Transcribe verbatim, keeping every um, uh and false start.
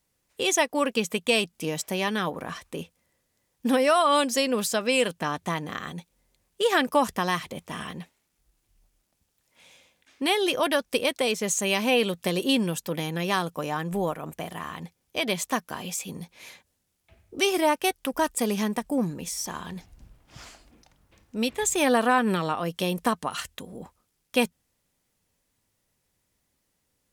Isä kurkisti keittiöstä ja naurahti. No joo, on sinussa virtaa tänään. Ihan kohta lähdetään. Nelli odotti eteisessä ja heilutteli innostuneena jalkojaan vuoron perään, edes takaisin. Vihreä kettu katseli häntä kummissaan. Mitä siellä rannalla oikein tapahtuu? Kettu.